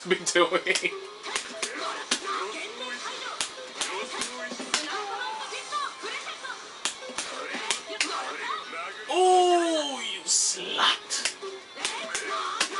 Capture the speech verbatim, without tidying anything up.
be doing. Oh, you slut!